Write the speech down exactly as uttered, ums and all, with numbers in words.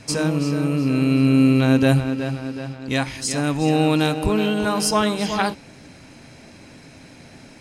مسندة يحسبون كل صيحة